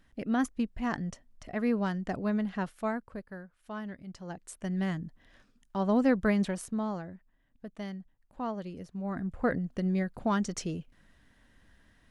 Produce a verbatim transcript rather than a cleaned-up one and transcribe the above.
It must be patent to everyone that women have far quicker, finer intellects than men, although their brains are smaller, but then quality is more important than mere quantity.